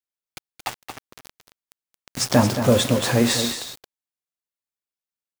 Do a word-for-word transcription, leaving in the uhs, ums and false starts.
It's down to personal taste.